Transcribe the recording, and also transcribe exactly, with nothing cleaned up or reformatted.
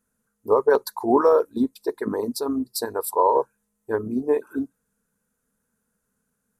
Norbert Kohler lebte gemeinsam mit seiner Frau Hermine in